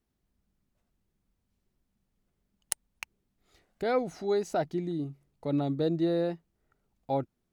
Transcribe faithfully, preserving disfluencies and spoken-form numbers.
Keu fue sakili kona bendia ot